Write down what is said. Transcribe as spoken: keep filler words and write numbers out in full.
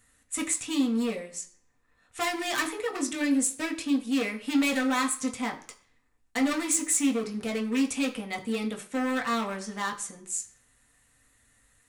Sixteen years. Finally, I think it was during his thirteenth year, he made a last attempt, and only succeeded in getting retaken at the end of four hours of absence.